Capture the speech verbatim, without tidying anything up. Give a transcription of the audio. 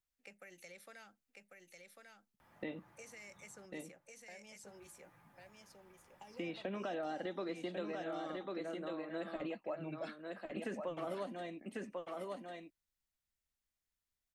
que es por el teléfono, que es por el teléfono, sí. ese es un vicio, sí. ese para mí es un vicio, para mí es un vicio. Sí, yo nunca lo agarré porque sí, siento que no, lo agarré porque no, siento no, que no dejaría jugar nunca, no, no dejaría entonces, jugar. Por las dudas no en, entonces por las dudas no en